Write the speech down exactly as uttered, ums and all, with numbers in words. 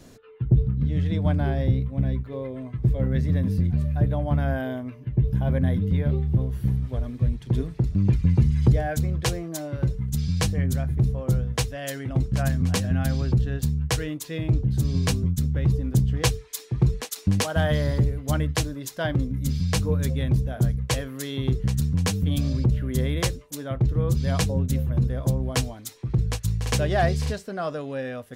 Usually when I when I go for a residency, I don't want to have an idea of what I'm going to do. Yeah, I've been doing uh, serigraphy for a very long time, and I was just printing to, to paste in the street. What I wanted to do this time is go against that. Like everything we created with Arturo, they are all different. They're all one one. So yeah, it's just another way of